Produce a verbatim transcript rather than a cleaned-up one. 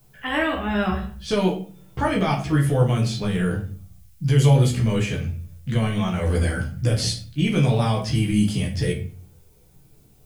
I don't know. So probably about three, four months later, there's all this commotion going on over there that's even the Loud T V can't take